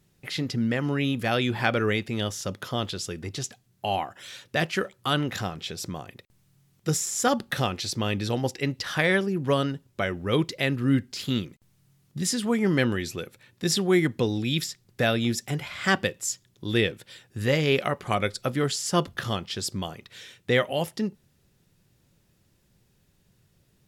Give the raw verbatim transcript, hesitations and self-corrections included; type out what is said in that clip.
connection to memory, value, habit, or anything else subconsciously. They just are. That's your unconscious mind. The subconscious mind is almost entirely run by rote and routine. This is where your memories live. This is where your beliefs, values, and habits live. They are products of your subconscious mind. They are often